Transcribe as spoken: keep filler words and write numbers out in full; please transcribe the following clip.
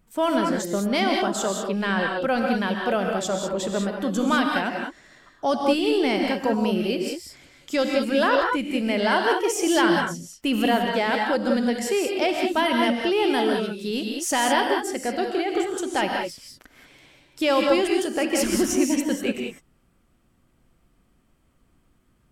φώναζε στο νέο Πασόκ Κινάλ, πρώην Κινάλ, πρώην Πασόκ, όπως είπαμε, του Τζουμάκα, ότι είναι κακομοίρης και ότι βλάπτει την Ελλάδα και Σιλάνς. Τη βραδιά που εντωμεταξύ έχει πάρει με απλή αναλογική σαράντα τοις εκατό Κυριάκος Μητσοτάκης. Και ο οποίος Μητσοτάκης, όπως είδα στο TikTok,